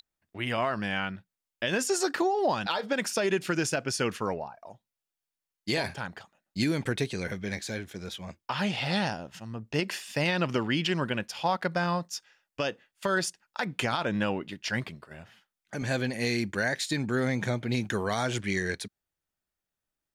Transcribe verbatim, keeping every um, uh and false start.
We are, man. And this is a cool one. I've been excited for this episode for a while. Yeah. Long time coming. You in particular have been excited for this one. I have. I'm a big fan of the region we're going to talk about. But first, I got to know what you're drinking, Griff. I'm having a Braxton Brewing Company garage beer. It's